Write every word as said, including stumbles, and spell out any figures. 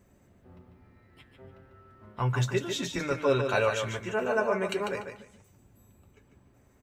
Aunque estoy resistiendo todo el calor, si me tiro a la lava me quemaré.